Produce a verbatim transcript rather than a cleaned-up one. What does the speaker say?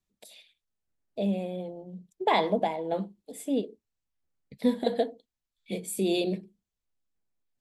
Ehm, bello, bello, sì. Sì,